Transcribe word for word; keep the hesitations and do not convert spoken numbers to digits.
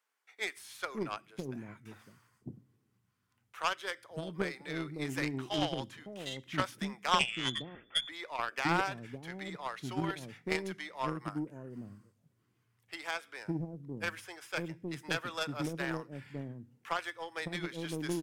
It's so it's not just so that. Not just that. Project Old May New is a call to keep trusting God, to be our guide, to be our source, and to be our reminder. He has been every single second. He's never let us down. Project Old May New is just this